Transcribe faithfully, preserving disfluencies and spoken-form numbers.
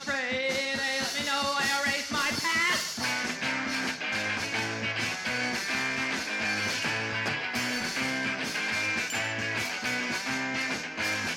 They let me know I erased my past.